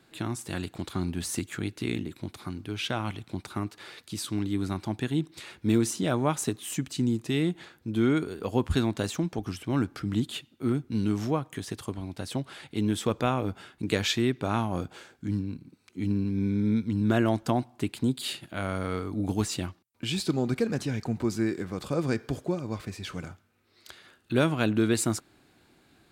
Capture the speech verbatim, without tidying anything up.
c'est-à-dire les contraintes de sécurité, les contraintes de charge, les contraintes qui sont liées aux intempéries, mais aussi avoir cette subtilité de représentation pour que justement le public, eux, ne voit que cette représentation et ne soit pas euh, gâché par euh, une, une, une malentente technique euh, ou grossière. Justement, de quelle matière est composée votre œuvre et pourquoi avoir fait ces choix-là ? L'œuvre, elle devait s'inscrire